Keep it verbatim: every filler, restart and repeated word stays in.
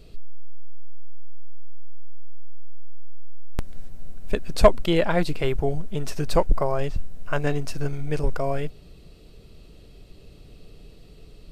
Fit the top gear outer cable into the top guide and then into the middle guide.